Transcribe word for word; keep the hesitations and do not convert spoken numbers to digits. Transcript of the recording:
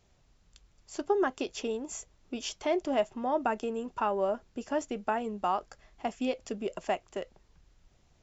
supermarket chains which tend to have more bargaining power because they buy in bulk have yet to be affected